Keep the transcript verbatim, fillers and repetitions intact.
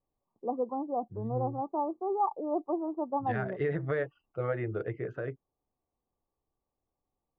La secuencia es primero Mm, salsa de soya y después salsa ya, tamarindo. y después tamarindo. Es que, ¿sabes?